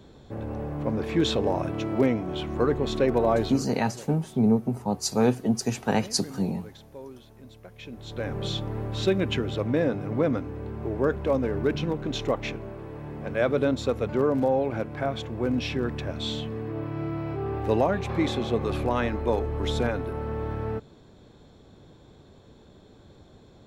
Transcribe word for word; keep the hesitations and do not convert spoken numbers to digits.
From the fuselage, wings, vertical stabilizers, diese erst fünf Minuten vor zwölf ins Gespräch zu bringen. Inspection stamps, signatures of men and women who worked on the original construction, and evidence that the Duramol had passed wind shear tests. The large pieces of the flying boat were sanded.